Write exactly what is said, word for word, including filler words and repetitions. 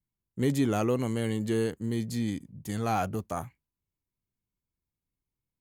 méjìlá lọ́nà mẹ́rin jẹ́ méjìdínláàádọ́ta.